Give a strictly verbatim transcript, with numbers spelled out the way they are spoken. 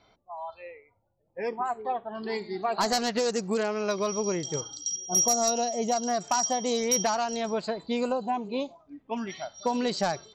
আচ্ছা আপনি একটু এদিক ঘুরে আমরা গল্প করি তো। কথা হলো এই যে আপনার পাঁচটি দাঁড়া নিয়ে বসে, কি গুলো নাম কি? কমলি শাক। কমলি শাক